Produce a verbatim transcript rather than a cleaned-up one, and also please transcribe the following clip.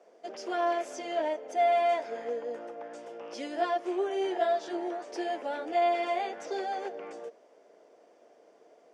Toi sur la terre, Dieu a voulu un jour te voir naître.